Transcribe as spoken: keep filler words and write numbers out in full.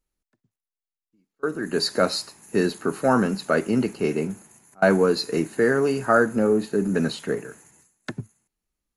He further discussed his performance by indicating, I was a fairly hard-nosed administrator.